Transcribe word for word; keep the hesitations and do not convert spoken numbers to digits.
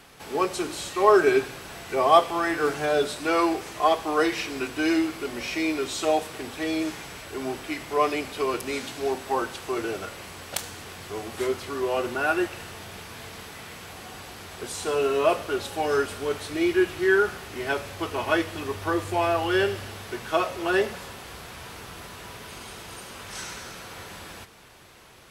Once it's started, the operator has no operation to do. The machine is self-contained and will keep running till it needs more parts put in it. So we'll go through automatic. Let's set it up as far as what's needed here. You have to put the height of the profile in, the cut length,